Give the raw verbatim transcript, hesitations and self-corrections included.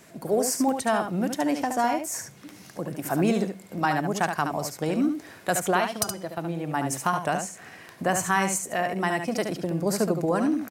Großmutter mütterlicherseits, oder die Familie meiner Mutter kam aus Bremen. Das Gleiche war mit der Familie meines Vaters. Das heißt, in meiner Kindheit, ich bin in Brüssel geboren.